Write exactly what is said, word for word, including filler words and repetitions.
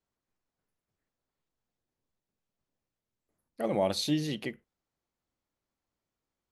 や、でもあれ シージー 結